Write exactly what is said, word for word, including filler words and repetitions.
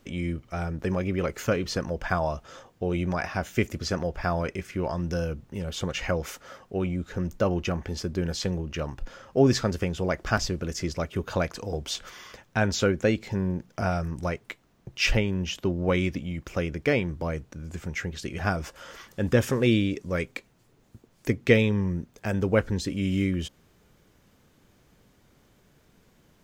you um, they might give you like thirty percent more power, or you might have fifty percent more power if you're under, you know, so much health, or you can double jump instead of doing a single jump, all these kinds of things, or like passive abilities like you'll collect orbs. And so they can um, like change the way that you play the game by the different trinkets that you have. And definitely like the game and the weapons that you use